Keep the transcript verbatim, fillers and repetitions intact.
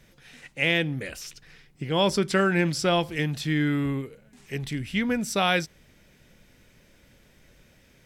And missed. He can also turn himself into, into human-sized